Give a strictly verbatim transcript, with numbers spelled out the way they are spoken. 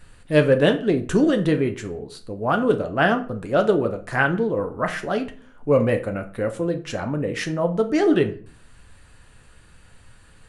Evidently, two individuals, the one with a lamp and the other with a candle or rushlight, were making a careful examination of the building.